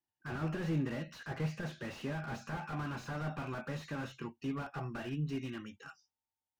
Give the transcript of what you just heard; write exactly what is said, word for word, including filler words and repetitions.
En altres indrets, aquesta espècie està amenaçada per la pesca destructiva amb verins i dinamita.